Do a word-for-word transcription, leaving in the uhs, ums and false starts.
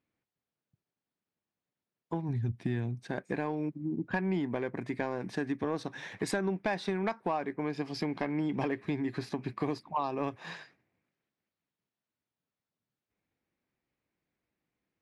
Oh mio Dio, cioè era un un cannibale praticamen cioè tipo non lo so, essendo un pesce in un acquario è come se fosse un cannibale, quindi questo piccolo squalo.